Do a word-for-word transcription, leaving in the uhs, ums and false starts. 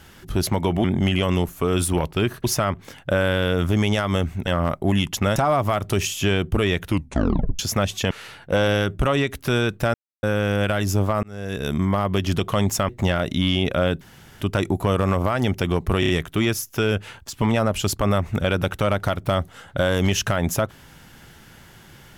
powiedzmy około milionów złotych. Plusa e, wymieniamy e, uliczne. Cała wartość projektu szesnaście. E, projekt ten e, realizowany ma być do końca dnia i e, tutaj ukoronowaniem tego projektu jest e, wspomniana przez pana redaktora karta e, mieszkańca.